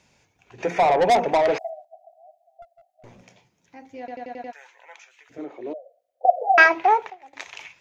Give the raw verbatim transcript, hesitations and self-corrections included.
اتفق على بابا. طب على هات يلا. انا مش هديك تاني خلاص.